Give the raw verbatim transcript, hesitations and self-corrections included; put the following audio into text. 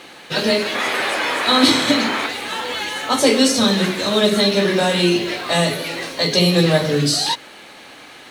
Okay. Um, I'll take this time to, I want to thank everybody at, at Damon Records.